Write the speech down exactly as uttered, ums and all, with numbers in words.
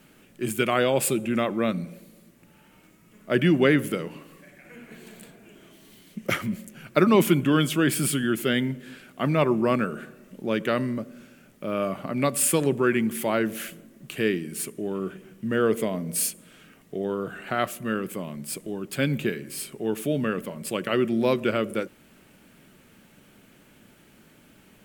is that I also do not run. I do wave, though. I don't know if endurance races are your thing. I'm not a runner. Like, I'm uh, I'm not celebrating five Ks or marathons or half marathons or ten Ks or full marathons. Like, I would love to have that.